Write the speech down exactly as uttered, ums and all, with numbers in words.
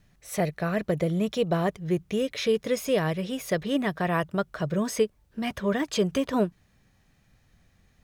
सरकार बदलने के बाद वित्तीय क्षेत्र से आ रही सभी नकारात्मक खबरों से मैं थोड़ा चिंतित हूँ।